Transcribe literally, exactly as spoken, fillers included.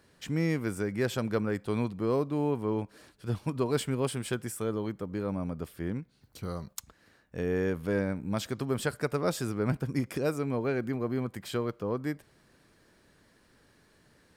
שמי, וזה הגיע שם גם לעיתונות בהודו, והוא הוא דורש מראש ממשלת ישראל להוריד את הבירה מהמדפים. כן. ומה שכתוב בהמשך כתבה, שזה באמת המקרה הזה מעורר עדים רבים בתקשורת ההודית,